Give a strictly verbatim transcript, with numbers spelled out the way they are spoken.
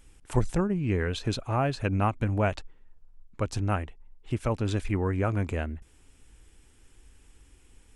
For thirty years his eyes had not been wet, but tonight he felt as if he were young again.